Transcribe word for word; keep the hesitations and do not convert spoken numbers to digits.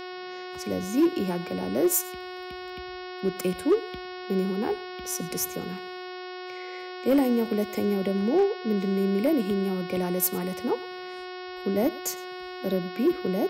ስለዚህ ይሄ አገላለጽ ውጤቱ ምን ይሆናል ስድስት ይሆናል ሌላኛው ሁለተኛው ደግሞ ምንድነው የሚለን ይሄኛው አገላለጽ ማለት ነው ሁለት ርቢ ሁለት